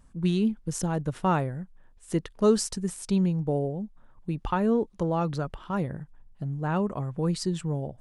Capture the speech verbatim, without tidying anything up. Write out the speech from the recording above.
We, beside the fire, sit close to the steaming bowl. We pile the logs up higher, and loud our voices roll.